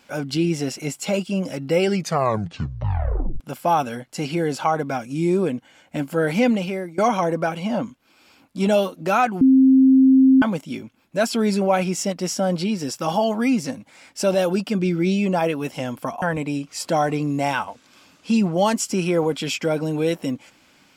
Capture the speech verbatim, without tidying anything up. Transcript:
of Jesus is taking a daily time to the Father to hear his heart about you and, and for him to hear your heart about him. You know, God I'm with you. That's the reason why he sent his son Jesus, the whole reason, so that we can be reunited with him for eternity starting now. He wants to hear what you're struggling with, and